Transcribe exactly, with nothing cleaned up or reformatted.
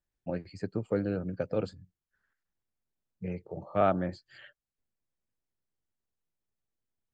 como dijiste tú, fue el de dos mil catorce, eh, con James.